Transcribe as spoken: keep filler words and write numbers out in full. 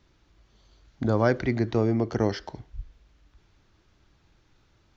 давай приготовим окрошку